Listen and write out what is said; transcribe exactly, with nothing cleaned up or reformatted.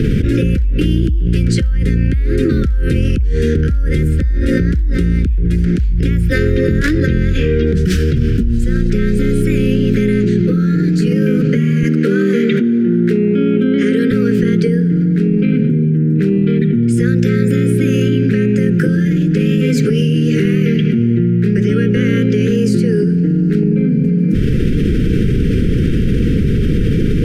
Baby, enjoy the memory. Oh, that's la la la, that's la la la. Sometimes I say that I want you back, but I don't know if I do. Sometimes I sing about the good days we had, but they were bad days too.